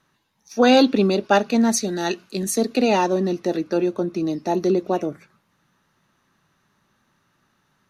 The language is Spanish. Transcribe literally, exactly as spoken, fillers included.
Fue el primer parque nacional en ser creado en el territorio continental del Ecuador.